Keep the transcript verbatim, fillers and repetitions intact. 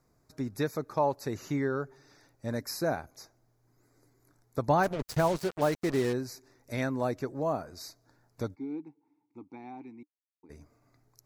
be difficult to hear and accept. The Bible tells it like it is and like it was. The good, the bad, and the ugly.